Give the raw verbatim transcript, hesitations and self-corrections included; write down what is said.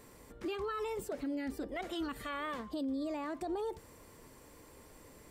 เรียกว่าเล่นสุดทำงานสุดนั่นเองล่ะค่ะเห็นนี้แล้วจะไม่